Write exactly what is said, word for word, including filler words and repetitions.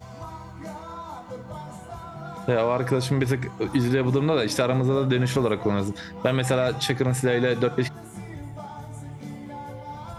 Ya o arkadaşım bir tık üzülüyor bu durumda da işte aramızda da dönüşlü olarak kullanırız. Ben mesela Çakır'ın silahıyla dört beş